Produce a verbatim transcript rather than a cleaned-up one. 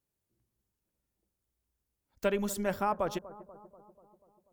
Tady musíme chápat, že